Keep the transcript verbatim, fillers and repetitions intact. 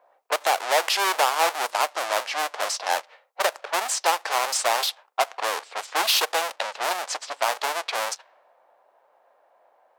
Get that luxury vibe without the luxury price tag. Hit up quince.com slash upgrade for free shipping and three hundred sixty-five day returns.